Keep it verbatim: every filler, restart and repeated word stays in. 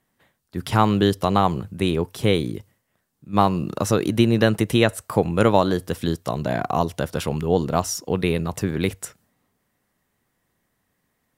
Du kan byta namn, det är okej. Okay. Man, alltså, din identitet kommer att vara lite flytande allt eftersom du åldras, och det är naturligt.